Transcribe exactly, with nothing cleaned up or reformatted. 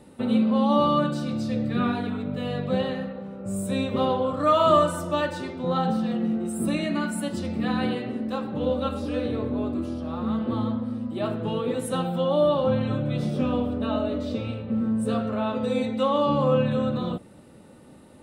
Мені очі чекають тебе, сива у розпачі плаче, і сина все чекає, та в Бога вже його душа ма. Я в бою за волю пішов далечі, за правду і долю.